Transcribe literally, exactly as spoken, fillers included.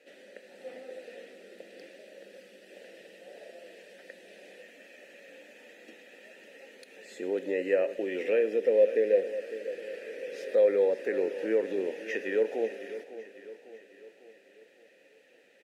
Сегодня я уезжаю из этого отеля, ставлю отелю твердую четверку.